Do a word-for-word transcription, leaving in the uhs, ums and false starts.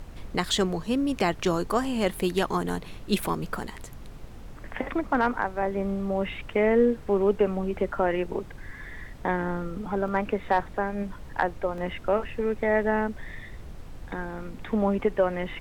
نقش مهمی در جایگاه حرفه‌ای آنان ایفا می‌کند. فکر می‌کنم اولین مشکل ورود به محیط کاری بود. حالا من که شخصاً از دانشگاه شروع کردم، تو محیط دانشگاه